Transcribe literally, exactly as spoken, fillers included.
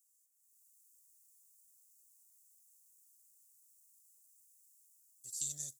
Peki yine